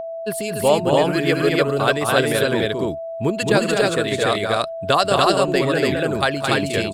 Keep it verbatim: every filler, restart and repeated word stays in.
ఆదేశాల మేరకు ముందు జాగ్రత్త చర్యగా దాదాపు వంద ఇళ్లను ఖాళీ చేయించారు.